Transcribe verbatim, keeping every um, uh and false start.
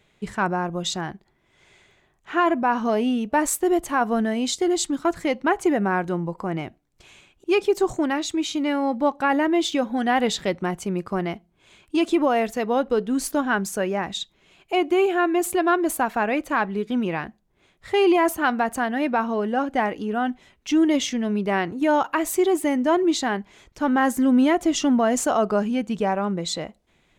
خبر باشن. هر بهایی بسته به تواناییش دلش میخواد خدمتی به مردم بکنه. یکی تو خونش میشینه و با قلمش یا هنرش خدمتی میکنه. یکی با ارتباط با دوست و همسایش. عده‌ای هم مثل من به سفرهای تبلیغی میرن. خیلی از هموطنهای بهاءالله در ایران جونشونو میدن یا اسیر زندان میشن تا مظلومیتشون باعث آگاهی دیگران بشه.